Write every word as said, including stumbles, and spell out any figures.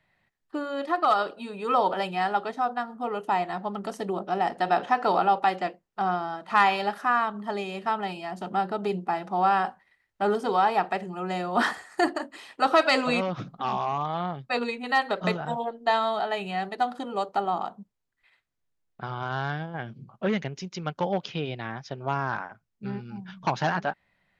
คือถ้าเกิดว่าอยู่ยุโรปอะไรเงี้ยเราก็ชอบนั่งพวกรถไฟนะเพราะมันก็สะดวกก็แหละแต่แบบถ้าเกิดว่าเราไปจากเอ่อไทยแล้วข้ามทะเลข้ามอะไรเงี้ยส่วนมากก็บินไปเพราะว่าเรารู้สึกว่าอยากไปถึงเร็วๆแล้วค่อยไปลุเออยอ๋อไปลุยที่นั่นแบบไปเดิเออแล้วนดาวอะไรเงี้ยไม่ต้องขึ้นรถตลอดอ่าเอออย่างนั้นจริงๆมันก็โอเคนะฉันว่าอือืมมของฉันอาจจะ